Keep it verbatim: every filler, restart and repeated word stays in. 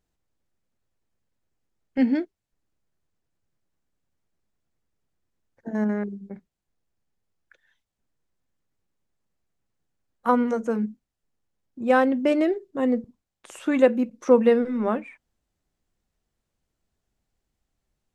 Hı hı. Ha, anladım. Yani benim hani suyla bir problemim var.